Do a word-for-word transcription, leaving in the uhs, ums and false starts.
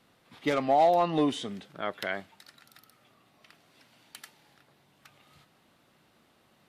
Get them all unloosened. Okay.